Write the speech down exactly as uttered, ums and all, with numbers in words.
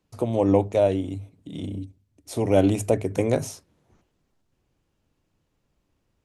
como loca y, y surrealista que tengas.